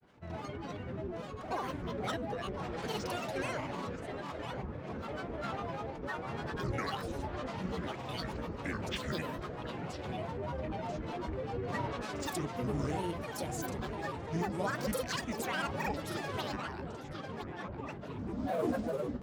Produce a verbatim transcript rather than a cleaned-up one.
Just you want to